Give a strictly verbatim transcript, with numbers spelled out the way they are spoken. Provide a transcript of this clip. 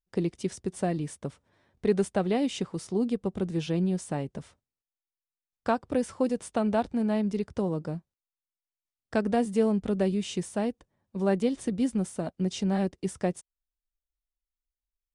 – коллектив специалистов, предоставляющих услуги по продвижению сайтов. Как происходит стандартный найм директолога? Когда сделан продающий сайт, владельцы бизнеса начинают искать